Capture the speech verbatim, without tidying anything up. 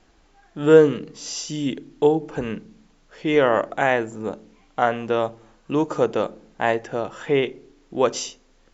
When she opened her eyes and looked at her watch,